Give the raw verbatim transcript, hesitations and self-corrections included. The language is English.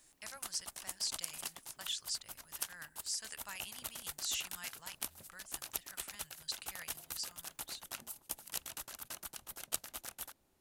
Ever was it fast day and fleshless day with her, so that by any means she might lighten the burthen that her friend must carry in his arms.